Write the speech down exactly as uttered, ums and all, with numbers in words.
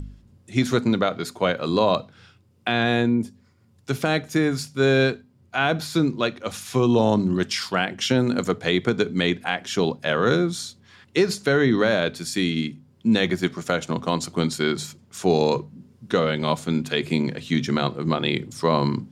He's written about this quite a lot. And the fact is that absent like a full-on retraction of a paper that made actual errors, it's very rare to see negative professional consequences for going off and taking a huge amount of money from